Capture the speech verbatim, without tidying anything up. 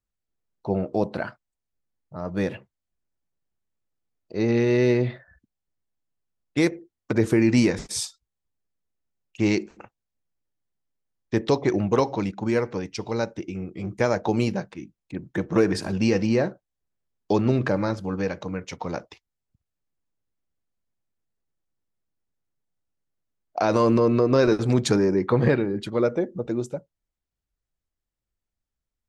con otra. A ver. Eh, ¿qué preferirías? ¿Que te toque un brócoli cubierto de chocolate en, en cada comida que, que, que pruebes al día a día, o nunca más volver a comer chocolate? Ah, no, no, no, no eres mucho de, de comer el chocolate, ¿no te gusta?